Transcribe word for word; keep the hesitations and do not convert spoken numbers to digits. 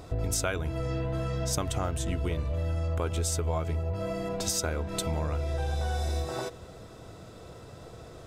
In sailing, sometimes you win by just surviving to sail tomorrow.